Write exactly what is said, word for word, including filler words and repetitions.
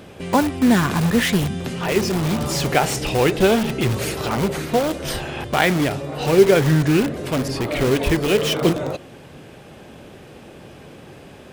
und nah am Geschehen. Eisenlied zu Gast heute in Frankfurt. Bei mir Holger Hügel von Security Bridge und